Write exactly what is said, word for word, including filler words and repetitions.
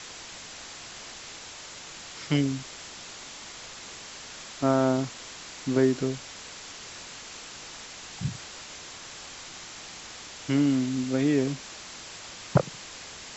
हम्म। हाँ, वही तो। हम्म, वही है।